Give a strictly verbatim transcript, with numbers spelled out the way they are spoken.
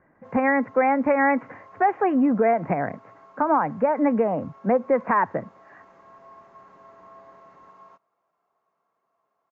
Parents, grandparents, especially you grandparents, come on, get in the game. Make this happen.